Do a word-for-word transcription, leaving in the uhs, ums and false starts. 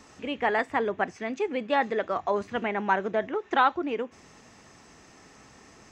degree కళాశాలలో పరిశీలించి విద్యార్థులకు అవసరమైన మరుగుదొడ్లు, త్రాగునీరు